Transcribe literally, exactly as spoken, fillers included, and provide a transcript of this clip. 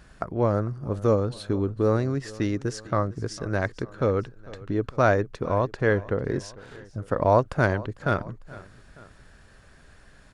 one of those who would willingly see this Congress enact a code to be applied to all territories and for all time to come.